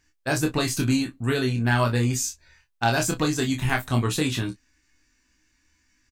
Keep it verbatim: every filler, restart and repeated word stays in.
That's the place to be really nowadays. Uh, that's the place that you can have conversations.